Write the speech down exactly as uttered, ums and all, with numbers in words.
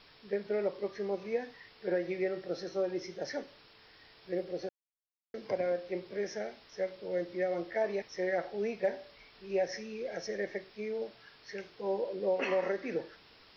dentro de los próximos días, pero allí viene un proceso de licitación. Viene un proceso para ver qué empresa, ¿cierto?, o entidad bancaria se adjudica y así hacer efectivo, ¿cierto?, los, los retiros.